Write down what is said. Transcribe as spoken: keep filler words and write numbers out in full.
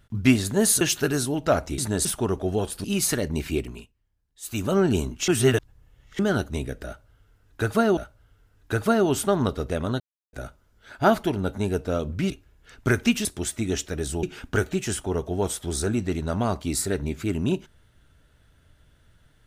Бизнес същите резултати. Бизнеско ръководство и средни фирми. Стивън Линч. Име на книгата. Каква е, каква е основната тема на книгата? Автор на книгата Би практически постигаща резултати, практическо ръководство за лидери на малки и средни фирми.